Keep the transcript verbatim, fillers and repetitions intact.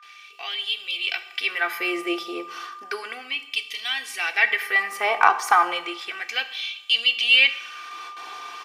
और ये मेरी अब की मेरा फेस देखिए, दोनों में कितना ज़्यादा डिफरेंस है आप सामने देखिए। मतलब इमीडिएट